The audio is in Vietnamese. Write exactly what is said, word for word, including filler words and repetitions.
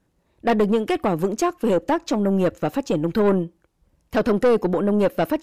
đạt được những kết quả vững chắc về hợp tác trong nông nghiệp và phát triển nông thôn. Theo thống kê của Bộ Nông nghiệp và Phát